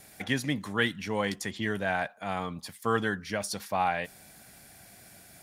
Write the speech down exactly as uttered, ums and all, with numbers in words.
It gives me great joy to hear that, um, to further justify